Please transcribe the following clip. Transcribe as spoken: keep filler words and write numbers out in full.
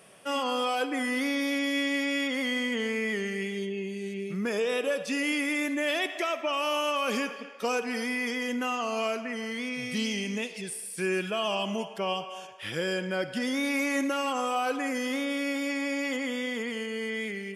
अली मेरे जीने का वाहिद करीना अली, दीन इस्लाम का है नगीना अली।